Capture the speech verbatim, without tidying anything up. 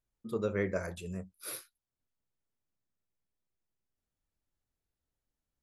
toda a verdade, né?